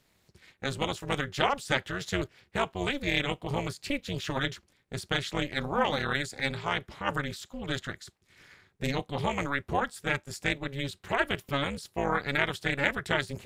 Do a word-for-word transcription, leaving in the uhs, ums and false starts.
as well as from other job sectors to help alleviate Oklahoma's teaching shortage, especially in rural areas and high-poverty school districts. The Oklahoman reports that the state would use private funds for an out-of-state advertising